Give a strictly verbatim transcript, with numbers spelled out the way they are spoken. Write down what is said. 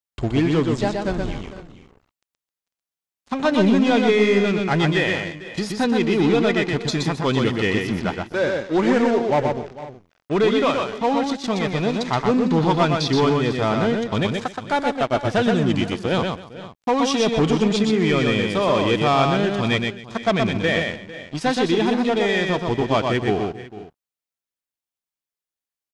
독일적이지 않다는 이유. 상관이 없는 이야기는 아닌데 비슷한 일이 우연하게 겹친 사건이 몇 개 있습니다. 네, 올해로 와보고. 올해 일월 서울시청에서는 작은 도서관 지원 예산을 전액 삭감했다가 되살리는 일이 있었어요. 서울시의 보조금심의위원회에서 예산을 전액 삭감했는데 이 사실이 한겨레에서 보도가 되고